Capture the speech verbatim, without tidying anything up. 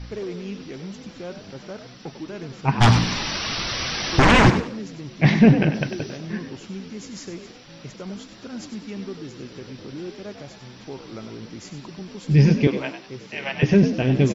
prevenir, diagnosticar, tratar o curar enfermedades. El viernes veintiuno del año dos mil dieciséis estamos transmitiendo desde el territorio de Caracas por la noventa y cinco punto cinco. Dices que Evanescence también te